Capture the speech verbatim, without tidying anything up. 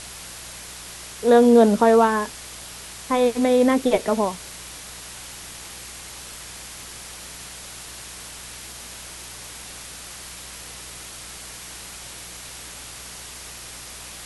เรื่องเงินค่อยว่าให้ไม่น่าเกลียดก็พอ